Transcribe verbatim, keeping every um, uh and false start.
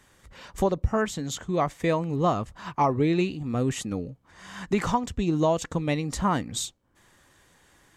For the persons who are feeling love are really emotional. They can't be logical many times.